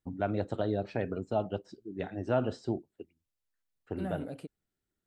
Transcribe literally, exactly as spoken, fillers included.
لم يتغير شيء، بل زادت يعني زاد السوء في في نعم البلد. أكيد.